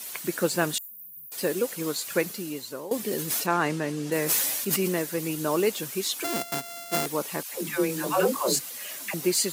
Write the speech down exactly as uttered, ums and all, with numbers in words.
because I'm so look, he was twenty years old at the time, and uh, he didn't have any knowledge or history of what happened during the Holocaust. And this is